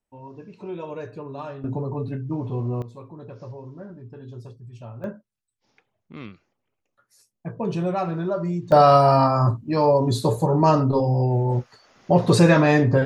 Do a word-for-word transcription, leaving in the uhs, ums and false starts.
Ho dei piccoli lavoretti online come contributor su alcune piattaforme di intelligenza artificiale. Mm. E poi in generale nella vita io mi sto formando molto seriamente